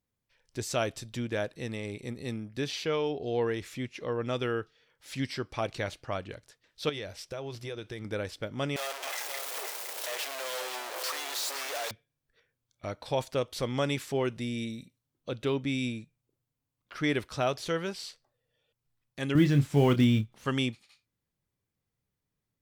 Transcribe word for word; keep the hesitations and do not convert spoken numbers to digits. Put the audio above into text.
decide to do that in a in, in this show or a future or another future podcast project. So yes, that was the other thing that I spent money on. As you know, previously I uh, coughed up some money for the Adobe Creative Cloud service. And the reason for the for me